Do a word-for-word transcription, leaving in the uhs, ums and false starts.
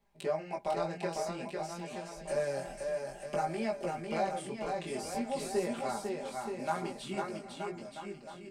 Que é uma parada que é assim, que é assim, é, é, pra mim é complexo, porque se você errar na medida,